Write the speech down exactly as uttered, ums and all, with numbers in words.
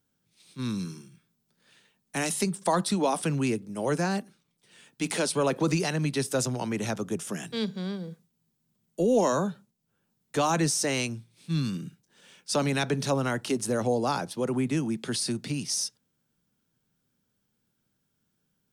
Hmm. And I think far too often we ignore that because we're like, well, the enemy just doesn't want me to have a good friend. Mm-hmm. Or God is saying, hmm. So, I mean, I've been telling our kids their whole lives, what do we do? We pursue peace.